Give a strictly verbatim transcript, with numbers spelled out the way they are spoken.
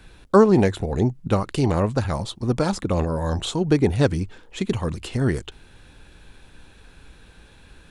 Early next morning, Dot came out of the house with a basket on her arm so big and heavy she could hardly carry it.